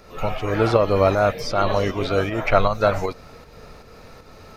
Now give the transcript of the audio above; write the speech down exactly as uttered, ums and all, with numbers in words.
کنترل زاد و ولد، سرمایه‌گذاری کلان در حوزه